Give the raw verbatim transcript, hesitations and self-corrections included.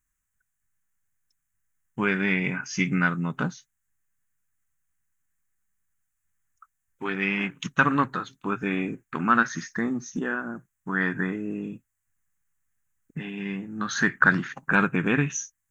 Puede asignar notas, puede quitar notas, puede tomar asistencia, puede, eh, no sé, calificar deberes.